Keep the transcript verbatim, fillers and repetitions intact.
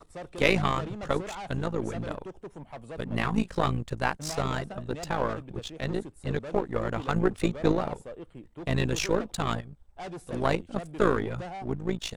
Gehan approached another window, but now he clung to that side of the tower which ended in a courtyard a hundred feet below, and in a short time the light of Thuria would reach him.